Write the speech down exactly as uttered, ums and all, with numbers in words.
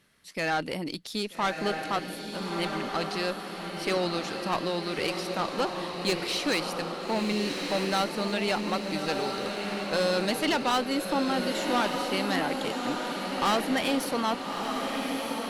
herhalde hani iki farklı tat, ne bileyim acı şey olur, tatlı olur, ekşi tatlı yakışıyor işte. Bu kombin, kombinasyonları yapmak güzel oluyor. Ee, mesela bazı insanlarda şu vardı, şeyi merak ettim. Ağzına en son at,